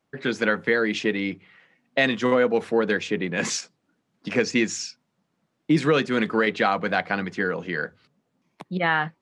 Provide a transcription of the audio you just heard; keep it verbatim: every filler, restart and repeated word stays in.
characters that are very shitty and enjoyable for their shittiness, because he's he's really doing a great job with that kind of material here. Yeah.